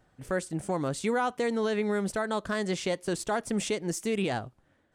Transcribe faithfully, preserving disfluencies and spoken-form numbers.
first and foremost. You were out there in the living room starting all kinds of shit, so start some shit in the studio.